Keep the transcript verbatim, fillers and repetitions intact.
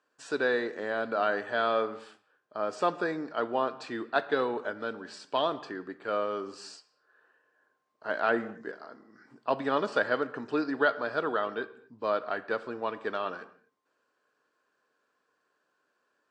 today, and I have uh, something I want to echo and then respond to, because I, I, I'll be honest, I haven't completely wrapped my head around it, but I definitely want to get on it.